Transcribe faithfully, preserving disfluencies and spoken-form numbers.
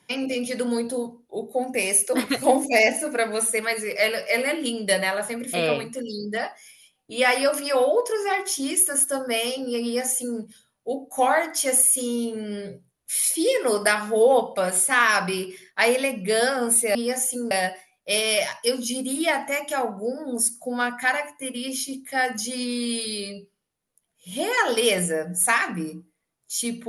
Entendido muito o contexto, confesso para você, mas ela ela é linda, né, ela sempre fica É. muito linda. E aí eu vi outros artistas também, e aí, assim, o corte, assim, fino da roupa, sabe, a elegância e, assim, eh, eu diria até que alguns com uma característica de realeza, sabe, tipo